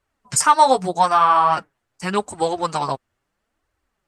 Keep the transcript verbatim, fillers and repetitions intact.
사 먹어보거나 대놓고 먹어본 적은 없.